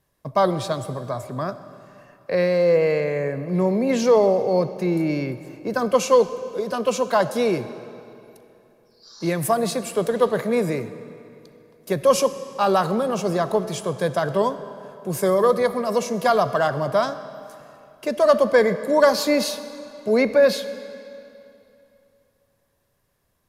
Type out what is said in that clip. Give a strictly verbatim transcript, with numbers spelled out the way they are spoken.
Θα πάρουν οι Suns στο πρωτάθλημα. Ε, νομίζω ότι ήταν τόσο, ήταν τόσο κακή η εμφάνισή του στο τρίτο παιχνίδι και τόσο αλλαγμένος ο διακόπτης στο τέταρτο, που θεωρώ ότι έχουν να δώσουν κι άλλα πράγματα. Και τώρα το περί κούρασης που είπες,